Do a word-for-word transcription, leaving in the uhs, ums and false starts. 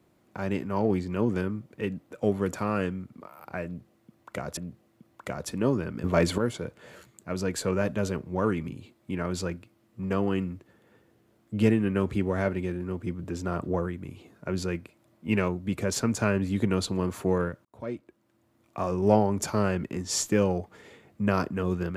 I didn't always know them. It over time, I got to got to know them, and vice versa. I was like, so that doesn't worry me. You know, I was like, knowing, getting to know people or having to get to know people does not worry me. I was like, you know, because sometimes you can know someone for quite a long time and still not know them